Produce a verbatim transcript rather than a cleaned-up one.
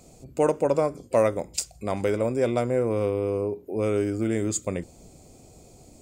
போட போட தான் பழக்கம். நம்ம இதில் வந்து எல்லாமே ஒரு இதுலேயும் யூஸ் பண்ணி